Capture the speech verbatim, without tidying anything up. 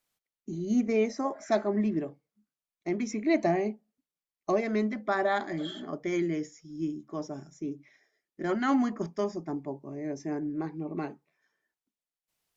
y de eso saca un libro, en bicicleta, ¿eh? Obviamente para eh, hoteles y cosas así, pero no muy costoso tampoco, ¿eh? O sea, más normal.